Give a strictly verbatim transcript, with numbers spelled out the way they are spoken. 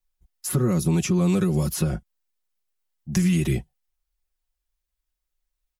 Сразу начала нарываться. Двери.